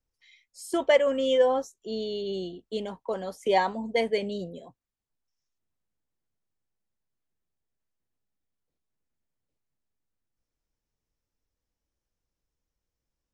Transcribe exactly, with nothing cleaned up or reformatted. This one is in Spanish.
súper unidos y, y nos conocíamos desde niños.